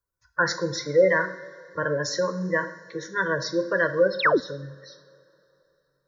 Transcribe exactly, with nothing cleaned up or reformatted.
Es considera, per la seva mida, que és una relació per a dues persones.